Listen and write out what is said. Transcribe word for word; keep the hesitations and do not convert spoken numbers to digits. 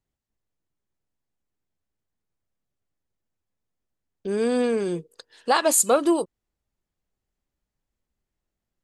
امم لا بس برضو.